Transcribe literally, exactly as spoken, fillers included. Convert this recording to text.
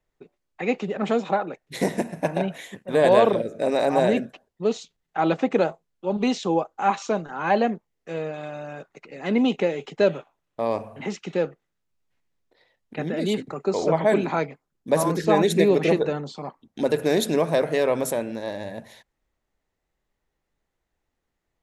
حاجات كتير انا مش عايز احرق لك، فاهمني؟ لا لا الحوار خلاص، انا عميق. انا بص، على فكره ون بيس هو احسن عالم آه انمي ككتابه، من اه حيث الكتابه، كتاليف، ماشي، كقصه، هو ككل حلو. حاجه. بس ما فانصحك تقنعنيش انك بيه بتروح، وبشده يعني الصراحه. ما تقنعنيش ان الواحد هيروح يقرا مثلا